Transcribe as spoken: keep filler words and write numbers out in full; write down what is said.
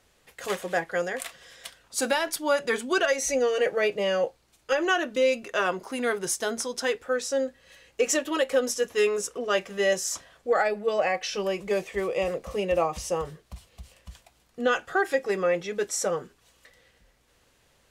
colorful background there. So that's what, there's wood icing on it right now. I'm not a big um, cleaner of the stencil type person, except when it comes to things like this, where I will actually go through and clean it off some. Not perfectly, mind you, but some.